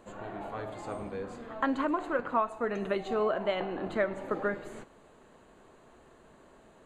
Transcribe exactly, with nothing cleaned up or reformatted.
Maybe five to seven days. And how much would it cost for an individual and then in terms for groups?